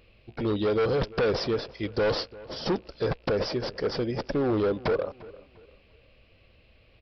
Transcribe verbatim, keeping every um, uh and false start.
Incluye dos especies y dos subespecies que se distribuyen por África.